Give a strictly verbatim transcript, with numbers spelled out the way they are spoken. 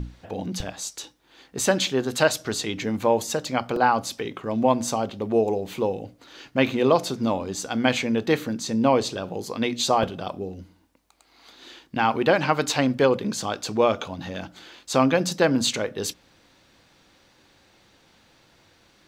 airborne test. Essentially, the test procedure involves setting up a loudspeaker on one side of the wall or floor, making a lot of noise and measuring the difference in noise levels on each side of that wall. Now, we don't have a tame building site to work on here, so I'm going to demonstrate this.